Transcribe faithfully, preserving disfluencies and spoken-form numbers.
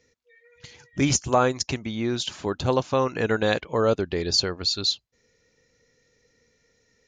Leased lines can be used for telephone, internet, or other data services.